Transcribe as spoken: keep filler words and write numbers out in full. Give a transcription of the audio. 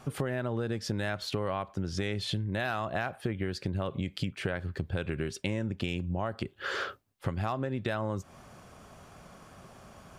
For analytics and App Store optimization, now AppFigures can help you keep track of competitors and the game market. From how many downloads